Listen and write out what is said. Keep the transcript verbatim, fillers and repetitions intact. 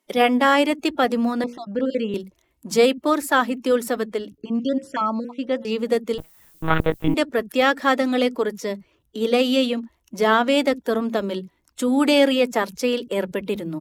രണ്ടായിരത്തിപതിമൂന്ന് ഫെബ്രുവരിയിൽ ജയ്പൂർ സാഹിത്യോത്സവത്തിൽ ഇന്ത്യൻ സാമൂഹിക ജീവിതത്തിൽ മതത്തിന്റെ പ്രത്യാഘാതങ്ങളെക്കുറിച്ച് ഇലയ്യയും ജാവേദ് അക്തറും തമ്മിൽ ചൂടേറിയ ചർച്ചയിൽ ഏർപ്പെട്ടിരുന്നു.